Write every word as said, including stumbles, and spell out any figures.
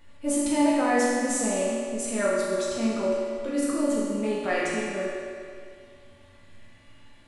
His satanic eyes were the same, his hair was worse tangled, but his quilted and made by a tailor.